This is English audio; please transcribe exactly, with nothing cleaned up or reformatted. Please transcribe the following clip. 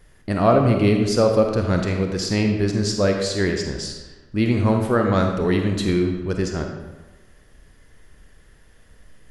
In autumn he gave himself up to hunting with the same business-like seriousness, leaving home for a month or even two with his hunt.